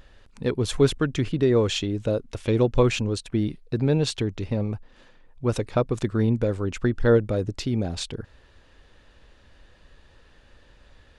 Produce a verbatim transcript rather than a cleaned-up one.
It was whispered to Hideyoshi that the fatal potion was to be administered to him with a cup of the green beverage prepared by the tea master.